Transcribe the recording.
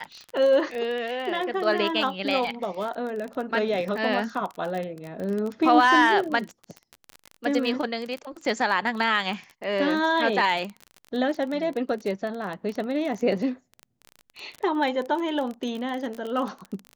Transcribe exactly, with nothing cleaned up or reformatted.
เออ เออ นั่งข้ก็ตัางวหเน้ล็ากอย่างรับงี้แหละ ลมแบบว่า เออ แล้วคนมตััน วใหญ่เขาเออ ก็มาขับ อะไรอย่างเงี้ย เออ ฟเีลเพราะว่าสนุก มัน ใชมั่นจะไหม? มีคนหนึ่งที่ต้องเสียสละนั่งหน้าไง เออ ใช่ เข้าใจ แล้วฉันไอม่ได้ืม เป็นคนเสียสละ คือฉันไม่ได้อยาก เสียส ทำไมจะต้องให้ลมตีหน้าฉันตลอด